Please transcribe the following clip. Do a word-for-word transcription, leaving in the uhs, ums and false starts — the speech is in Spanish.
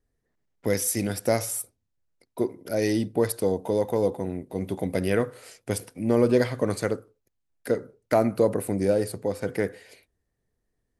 Pues si no estás co- ahí puesto codo a codo con, con tu compañero, pues no lo llegas a conocer ca- tanto a profundidad y eso puede hacer que